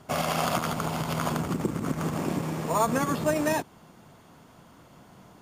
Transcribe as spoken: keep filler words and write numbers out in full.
Well, I've never seen that.